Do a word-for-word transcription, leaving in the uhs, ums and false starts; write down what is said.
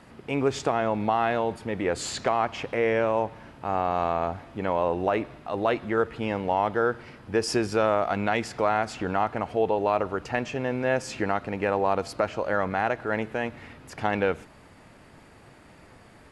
English style milds, maybe a Scotch ale, uh, you know, a light, a light European lager. This is a, a nice glass. You're not going to hold a lot of retention in this. You're not going to get a lot of special aromatic or anything. It's kind of